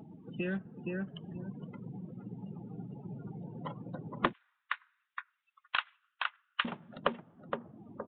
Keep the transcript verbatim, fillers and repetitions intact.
Here, here, here.